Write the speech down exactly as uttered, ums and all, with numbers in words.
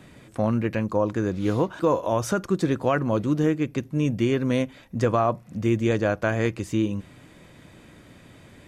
phone return call के ज़रिए हो, तो औसत कुछ रिकॉर्ड मौजूद है कि कितनी देर में जवाब दे दिया जाता है किसी